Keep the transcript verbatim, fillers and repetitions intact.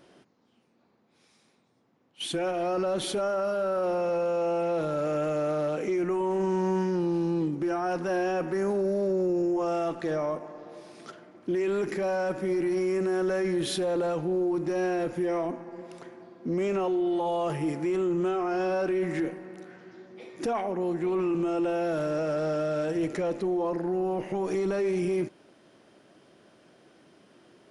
سأل سائل بعذاب واقع للكافرين ليس له دافع من الله ذي المعارج تعرج الملائكة والروح إليه